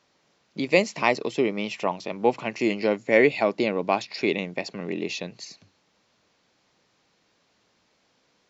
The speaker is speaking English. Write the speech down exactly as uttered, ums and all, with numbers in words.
Defence ties also remain strong, and both countries enjoy very healthy and robust trade and investment relations.